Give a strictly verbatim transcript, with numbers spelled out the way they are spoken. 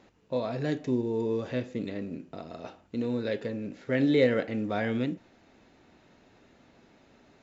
oh I like to have in an uh you know like an friendly en~ environment